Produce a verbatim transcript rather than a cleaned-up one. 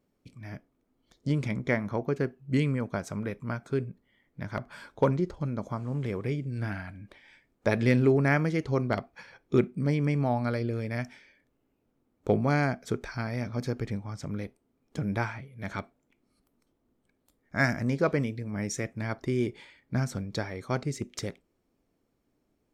อีกนะยิ่งแข็งแกร่งเขาก็จะยิ่งมีโอกาสสำเร็จมากขึ้นนะครับคนที่ทนต่อความล้มเหลวได้นานแต่เรียนรู้นะไม่ใช่ทนแบบอึดไม่ไม่มองอะไรเลยนะผมว่าสุดท้ายอ่ะเขาจะไปถึงความสำเร็จจนได้นะครับอ่ะอันนี้ก็เป็นอีกหนึ่ง mindset นะครับที่น่าสนใจข้อที่สิบเจ็ด